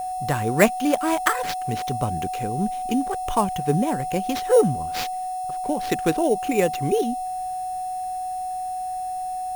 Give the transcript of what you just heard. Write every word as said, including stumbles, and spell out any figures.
Directly I asked Mister Bundercombe in what part of America his home was. Of course it was all clear to me.